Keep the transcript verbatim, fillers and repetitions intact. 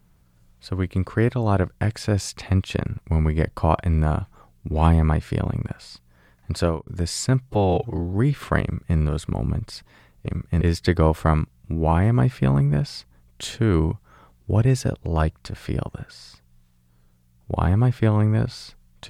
So we can create a lot of excess tension when we get caught in the, why am I feeling this? And so the simple reframe in those moments is to go from, why am I feeling this? To, what is it like to feel this? Why am I feeling this?